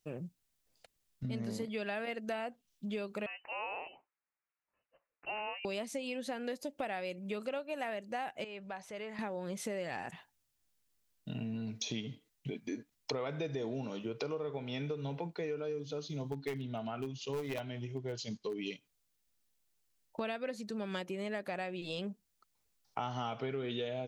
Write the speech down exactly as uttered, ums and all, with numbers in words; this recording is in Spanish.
Entonces yo la verdad, yo creo que voy a seguir usando estos para ver. Yo creo que la verdad eh, va a ser el jabón ese de Lara. Mm, sí, de, de, pruebas desde uno. Yo te lo recomiendo no porque yo lo haya usado, sino porque mi mamá lo usó y ella me dijo que se sentó bien. Cora, pero si tu mamá tiene la cara bien. Ajá, pero ella es